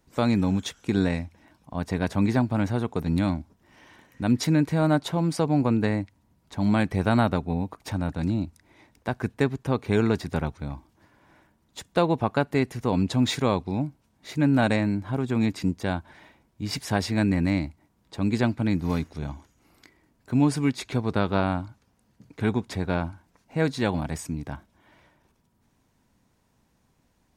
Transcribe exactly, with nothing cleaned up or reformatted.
방이 너무 춥길래 어, 제가 전기장판을 사줬거든요. 남친은 태어나 처음 써본 건데 정말 대단하다고 극찬하더니 딱 그때부터 게을러지더라고요. 춥다고 바깥 데이트도 엄청 싫어하고 쉬는 날엔 하루 종일 진짜 이십사 시간 내내 전기장판에 누워있고요. 그 모습을 지켜보다가 결국 제가 헤어지자고 말했습니다.